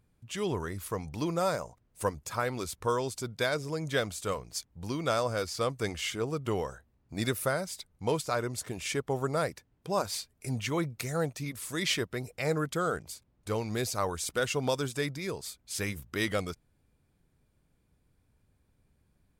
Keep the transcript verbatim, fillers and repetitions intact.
Jewelry from Blue Nile. From timeless pearls to dazzling gemstones, Blue Nile has something she'll adore. Need it fast? Most items can ship overnight. Plus, enjoy guaranteed free shipping and returns. Don't miss our special Mother's Day deals. Save big on the...